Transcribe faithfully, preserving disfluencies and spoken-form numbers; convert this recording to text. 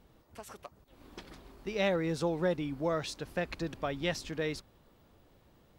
The area is already worst affected by yesterday's